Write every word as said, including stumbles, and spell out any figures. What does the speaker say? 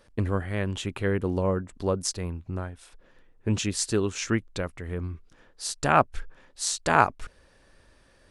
In her hand she carried a large blood-stained knife, and she still shrieked after him, "Stop! Stop!"